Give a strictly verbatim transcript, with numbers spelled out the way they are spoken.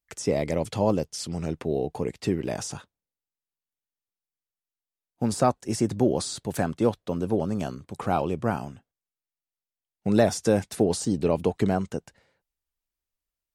aktieägaravtalet som hon höll på att korrekturläsa. Hon satt i sitt bås på femtioåttonde våningen på Crowley Brown. Hon läste två sidor av dokumentet